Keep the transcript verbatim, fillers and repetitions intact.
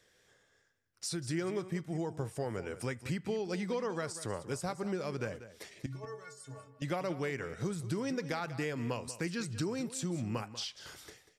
So dealing with people who are performative, like people, like you go to a restaurant, this happened to me the other day. You go to a restaurant, you got a waiter who's doing the goddamn most. They just doing too much.